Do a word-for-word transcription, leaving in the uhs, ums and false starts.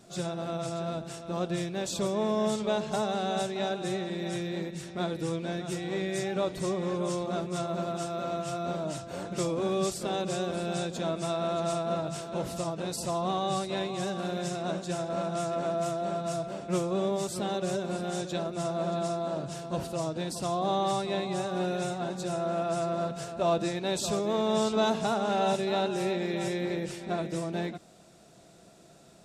داده نشون به هر یلی مردونگی را تو همه رو سر جمع افتاده سایه عجب رو سر جمع افتاده سایه عجب داده نشون به هر یلی مردونگی